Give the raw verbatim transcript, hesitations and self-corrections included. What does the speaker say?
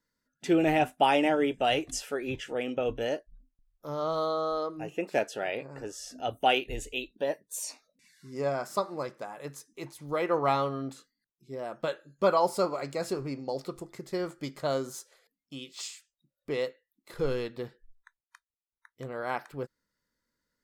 Two and a half binary bytes for each rainbow bit. Um, I think that's right, because a byte is eight bits. Yeah, something like that. It's it's right around, yeah, but but also I guess it would be multiplicative because each bit could interact with